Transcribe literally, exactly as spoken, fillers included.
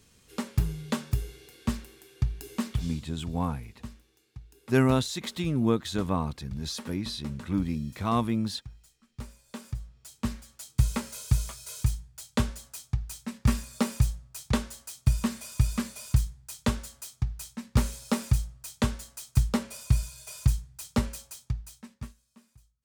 meters wide. There are sixteen works of art in this space, including carvings,